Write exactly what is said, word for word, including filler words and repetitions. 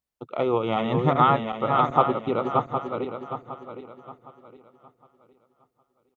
أيوه، يعني أنت معاك أصحاب كتير، أصحاب